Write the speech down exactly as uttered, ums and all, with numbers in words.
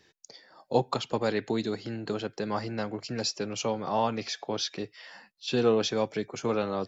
Okaspaberipuidu hind tõuseb tema hinnangul kindlasti tänu Soome Aanikkoski tselluloosivabriku suurenevale